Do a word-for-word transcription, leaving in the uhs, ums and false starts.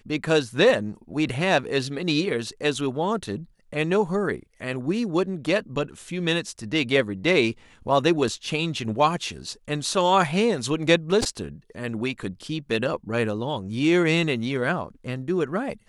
because then we'd have as many years as we wanted and no hurry, and we wouldn't get but a few minutes to dig every day while they was changing watches, and so our hands wouldn't get blistered, and we could keep it up right along, year in and year out, and do it right.